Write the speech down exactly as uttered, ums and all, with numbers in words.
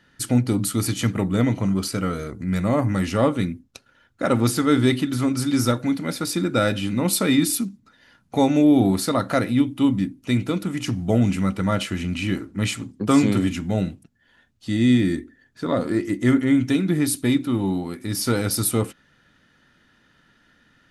Esses conteúdos que você tinha problema quando você era menor, mais jovem, cara, você vai ver que eles vão deslizar com muito mais facilidade. Não só isso, como, sei lá, cara, YouTube tem tanto vídeo bom de matemática hoje em dia, mas tipo, tanto Sim. vídeo bom que, sei lá, eu, eu entendo e respeito essa, essa sua